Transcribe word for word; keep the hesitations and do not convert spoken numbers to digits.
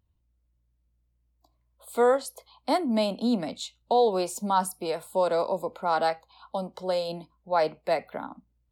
First and main image always must be a photo of a product on plain white background.